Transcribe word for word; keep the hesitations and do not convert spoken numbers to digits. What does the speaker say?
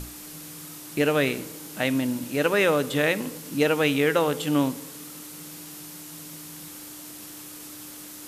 ఇరవై I mean ఇరవయో అధ్యాయం ఇరవై ఏడో వచనం,